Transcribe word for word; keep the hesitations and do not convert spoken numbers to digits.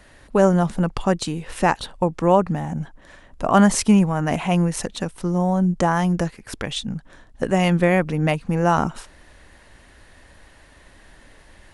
well enough on a podgy, fat or broad man, but on a skinny one they hang with such a forlorn, dying duck expression that they invariably make me laugh.